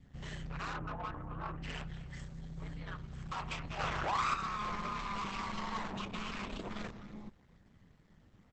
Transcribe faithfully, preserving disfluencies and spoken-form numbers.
I'm the one who loved you. With your fucking